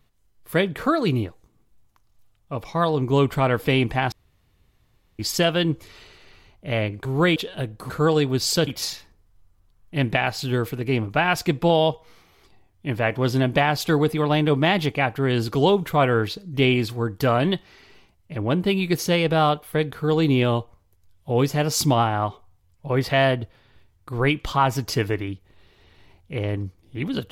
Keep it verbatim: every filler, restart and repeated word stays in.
Fred Curly Neal of Harlem Globetrotter fame passed seven, and great. Uh, Curly was such an ambassador for the game of basketball. In fact, was an ambassador with the Orlando Magic after his Globetrotters days were done. And one thing you could say about Fred Curly Neal, always had a smile, always had great positivity, and he was a